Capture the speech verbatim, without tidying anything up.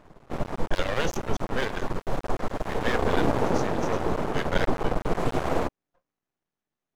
The rest of us admitted it. We may have been able to see the trouble on the way back, but